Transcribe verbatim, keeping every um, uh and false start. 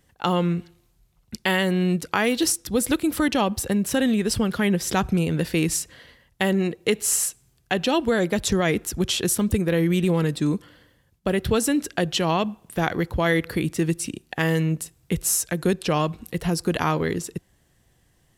Um, and I just was looking for jobs, and suddenly this one kind of slapped me in the face. And it's a job where I get to write, which is something that I really want to do. But it wasn't a job that required creativity. And it's a good job. It has good hours.